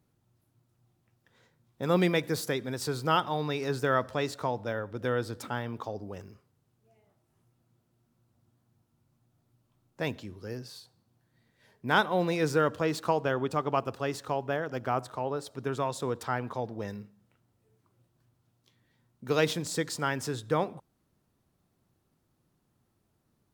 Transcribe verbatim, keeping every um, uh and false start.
And let me make this statement. It says, not only is there a place called there, but there is a time called when. Thank you, Liz. Not only is there a place called there, we talk about the place called there, that God's called us, but there's also a time called when. Galatians six nine says, don't